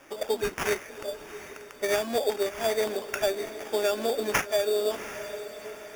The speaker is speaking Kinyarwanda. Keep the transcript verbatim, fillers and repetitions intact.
uko bigiramo uruhare mukabikuramo umusaruro